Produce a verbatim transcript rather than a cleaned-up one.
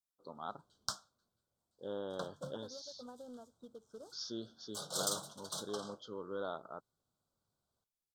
tomar. Eh, es... retomar en arquitectura? Sí, sí, claro, me gustaría mucho volver a, a